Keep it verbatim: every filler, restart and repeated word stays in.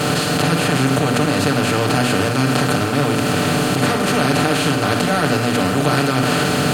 他确实过终点线的时候，他首先他他可能没有，你看不出来他是拿第二的那种。如果按照